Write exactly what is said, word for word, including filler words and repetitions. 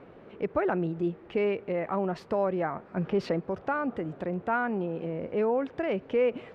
E poi la Midi, che eh, ha una storia anch'essa importante di trenta anni eh, e oltre, e che